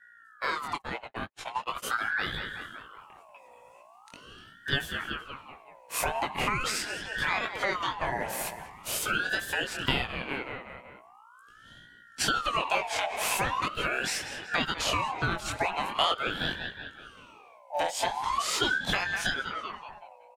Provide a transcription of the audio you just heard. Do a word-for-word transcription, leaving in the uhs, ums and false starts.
From the curse upon the earth through the first year, to the redemption from the curse by the true offspring of Mary, the seed comes in.